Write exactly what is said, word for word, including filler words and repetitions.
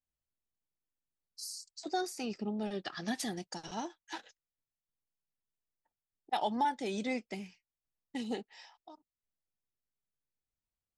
초등학생이 그런 말을 안 하지 않을까? 그냥 엄마한테 이를 때. 어,